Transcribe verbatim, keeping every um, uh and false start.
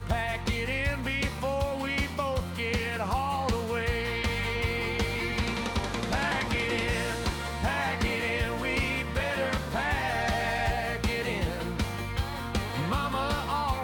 pack it in before we both get hauled away. Pack it in, pack it in, we better pack it in. Mama